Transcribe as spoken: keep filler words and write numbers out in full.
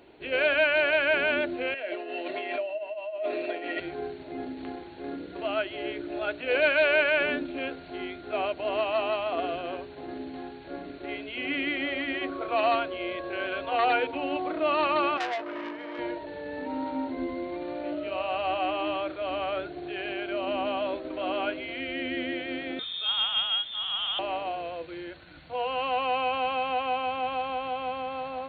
Дети умиленные своих младенческих забав, тени хранительной дубравы, я разделял твои забавы.